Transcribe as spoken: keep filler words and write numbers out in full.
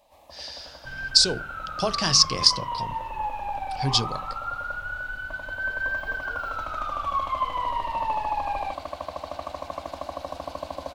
So, podcast guest dot com. How does it work?